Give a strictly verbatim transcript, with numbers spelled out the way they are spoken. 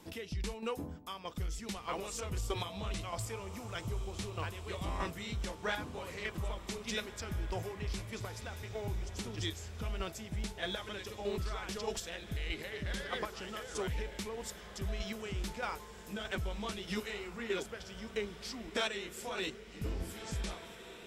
In case you don't know, I'm a consumer, I want service for my money. I'll sit on you like Yokozuna. Your R and B, your rap, or hip hop. Let me tell you, the whole nation feels like slapping all you stooges. Coming on T V and laughing at your own dry jokes. And hey, hey, hey, about your not so hip clothes. To me, you ain't got nothing but money. You ain't real, especially you ain't true. That ain't funny. You know,